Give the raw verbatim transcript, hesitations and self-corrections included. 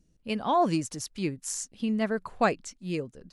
In all these disputes, he never quite yielded.